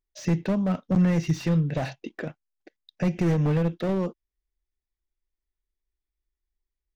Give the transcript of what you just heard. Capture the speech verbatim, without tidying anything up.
se toma una decisión drástica: hay que demoler todo